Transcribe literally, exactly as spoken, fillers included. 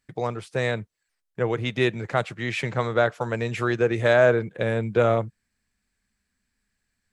people understand, you know, what he did and the contribution coming back from an injury that he had. And, and, uh,